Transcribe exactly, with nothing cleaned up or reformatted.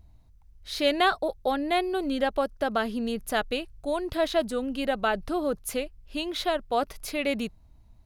সেনা ও অন্যান্য নিরাপত্তা বাহিনীর চাপে কোণঠাসা জঙ্গিরা বাধ্য হচ্ছে হিংসার পথ ছেড়ে দিতে।